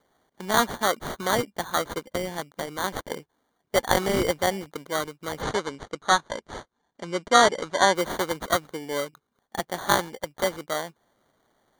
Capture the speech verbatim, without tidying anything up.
and thou shalt smite the house of Ahab thy master, that I may avenge the blood of my servants the prophets, and the blood of all the servants of the Lord, at the hand of Jezebel.